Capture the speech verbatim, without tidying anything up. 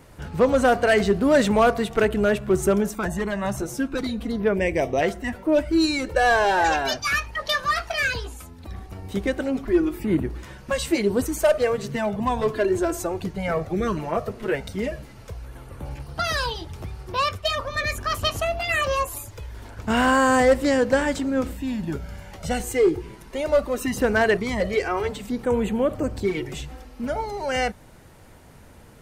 Vamos atrás de duas motos para que nós possamos fazer a nossa super incrível Mega Blaster corrida. Cuidado, porque eu vou atrás. Fica tranquilo, filho. Mas, filho, você sabe onde tem alguma localização que tem alguma moto por aqui? Pai, deve ter alguma nas concessionárias. Ah, é verdade, meu filho. Já sei, tem uma concessionária bem ali onde ficam os motoqueiros. Não é...